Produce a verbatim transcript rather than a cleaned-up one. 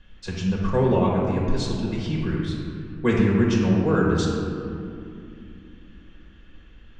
such in the prologue of the Epistle to the Hebrews, where the original word is